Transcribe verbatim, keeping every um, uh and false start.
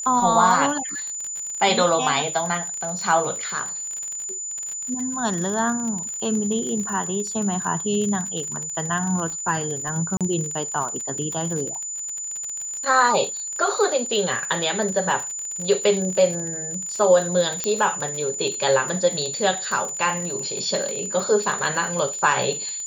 อ๋อเพราะว่ารู้แล้วไปโดโลไมท์แก้ต้องนั่งต้องเช่ารถขับมันเหมือนเรื่อง Emily in Paris ใช่ไหมคะที่นางเอกมันจะนั่งรถไฟหรือนั่งเครื่องบินไปต่ออิตาลีได้เลยอ่ะใช่ก็คือจริงๆอ่ะอันเนี้ยมันจะแบบอยู่เป็นเป็นโซนเมืองที่แบบมันอยู่ติดกันแล้วมันจะมีเทือกเขากั้นอยู่เฉยๆก็คือสามารถนั่งรถไฟ